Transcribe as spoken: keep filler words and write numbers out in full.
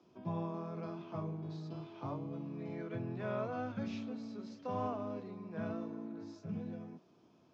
Bara house, a hawn i'r unia, hyslys y stori nawr y symud.